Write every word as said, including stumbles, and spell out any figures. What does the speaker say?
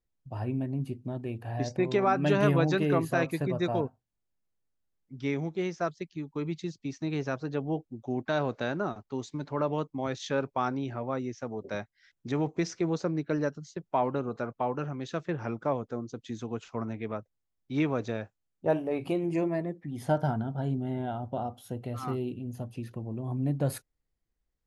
भाई मैंने जितना देखा है पीसने के तो बाद मैं जो है गेहूं वजन के कमता है, हिसाब से क्योंकि बता। देखो गेहूं के हिसाब से क्यों कोई भी चीज पीसने के हिसाब से जब वो गोटा होता है ना तो उसमें थोड़ा बहुत मॉइस्चर, पानी, हवा ये सब होता है। जब वो पिस के वो सब निकल जाता है तो सिर्फ पाउडर होता है, पाउडर हमेशा फिर हल्का होता है उन सब चीजों को छोड़ने के बाद। ये वजह है। यार लेकिन जो मैंने पीसा था ना भाई, मैं आप आपसे कैसे हाँ इन सब चीज़ को बोलूँ, हमने दस